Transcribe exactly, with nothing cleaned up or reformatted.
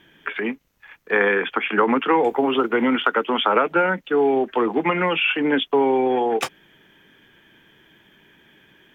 ε, στο χιλιόμετρο. Ο κόμβος Δαρδανίων είναι στα εκατόν σαράντα και ο προηγούμενος είναι στο